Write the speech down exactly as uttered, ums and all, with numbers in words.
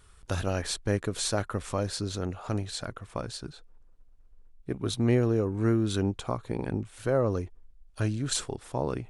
that I spake of sacrifices and honey sacrifices. It was merely a ruse in talking, and verily a useful folly.